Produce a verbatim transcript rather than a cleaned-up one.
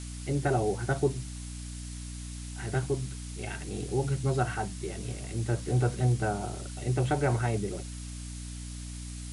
انت لو هتاخد هتاخد يعني وجهة نظر حد، يعني انت انت انت انت مشجع محايد دلوقتي،